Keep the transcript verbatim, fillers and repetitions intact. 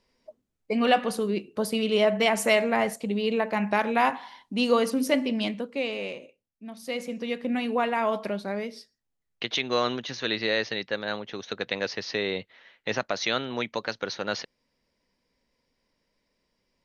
tengo la posu- posibilidad de hacerla, escribirla, cantarla, digo, es un sentimiento que, no sé, siento yo que no iguala a otro, ¿sabes? Qué chingón, muchas felicidades, Anita. Me da mucho gusto que tengas ese, esa pasión. Muy pocas personas